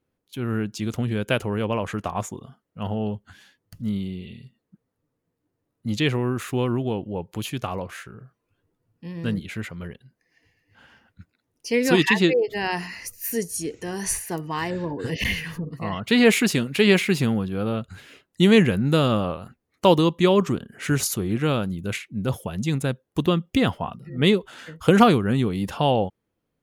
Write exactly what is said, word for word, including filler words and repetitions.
就是几个同学带头要把老师打死，然后你你这时候说如果我不去打老师，嗯，那你是什么人？其实就还是一个自己的 survival 的这种啊，这些事情这些事情我觉得因为人的道德标准是随着你的你的环境在不断变化的，没有很少有人有一套